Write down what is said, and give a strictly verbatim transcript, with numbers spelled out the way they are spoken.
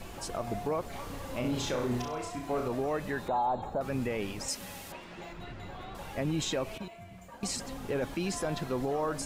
of the brook, and ye shall rejoice before the Lord your God seven days. And ye shall keep it a feast unto the Lord